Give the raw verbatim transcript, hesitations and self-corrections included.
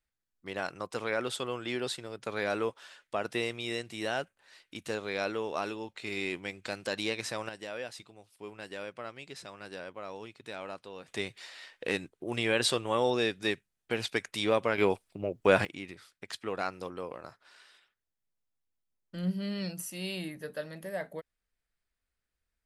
Mira, no te regalo solo un libro, sino que te regalo parte de mi identidad y te regalo algo que me encantaría que sea una llave, así como fue una llave para mí, que sea una llave para vos y que te abra todo este eh, universo nuevo de, de perspectiva para que vos como puedas ir explorándolo, ¿verdad? Ujú, sí, totalmente de acuerdo.